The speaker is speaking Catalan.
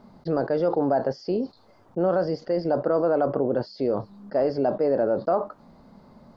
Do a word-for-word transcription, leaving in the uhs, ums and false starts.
El que jo combat ací no resisteix la prova de la progressió, que és la pedra de toc